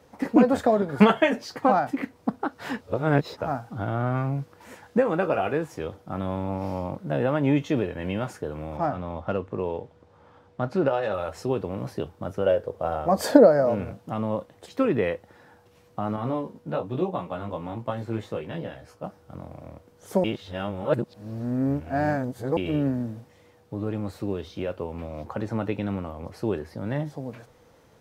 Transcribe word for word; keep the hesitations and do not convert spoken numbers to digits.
毎年変わるんです。毎年変わってくる。わかりました。はい、でもだからあれですよ。あのだからたまに ユーチューブ でね見ますけども、はい、あのハロプロ松浦綾はすごいと思いますよ。松浦綾とか。松浦綾は、うん、あの一人であのあのだから武道館かなんか満帆にする人はいないんじゃないですか。あのそう。うんええすごい。踊りもすごいし、あともうカリスマ的なものがすごいですよね。そうです。